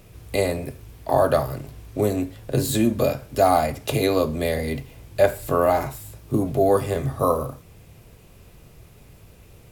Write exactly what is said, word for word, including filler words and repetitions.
and Ardon. When Azubah died, Caleb married Ephrath, who bore him Hur.